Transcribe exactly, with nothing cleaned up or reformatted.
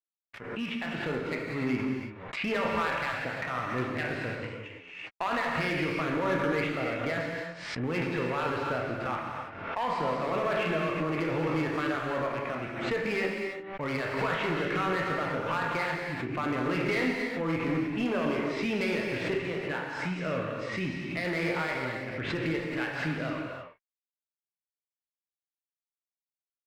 For each episode of Technically Legal, T L podcast dot com, there's an episode page. On that page, you'll find more information about our guests and links to a lot of the stuff we talk about. Also, I want to let you know if you want to get a hold of me to find out more about my company, Recipient, or you have questions or comments about the podcast, you can find me on LinkedIn, or you can email me at c main at recipient dot co, C M A I N at recipient dot co.